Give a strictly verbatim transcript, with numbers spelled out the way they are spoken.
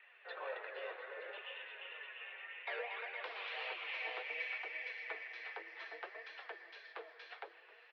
It's going to begin.